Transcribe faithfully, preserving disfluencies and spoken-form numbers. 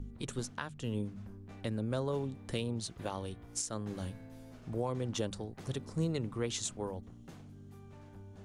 It was afternoon, and the mellow Thames Valley sunlight, warm and gentle, lit a clean and gracious world.